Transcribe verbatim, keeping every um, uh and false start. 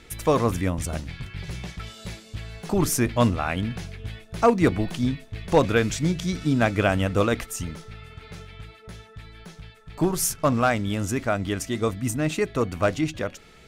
mnóstwo rozwiązań. Kursy online, audiobooki, podręczniki i nagrania do lekcji. Kurs online języka angielskiego w biznesie to dwadzieścia cztery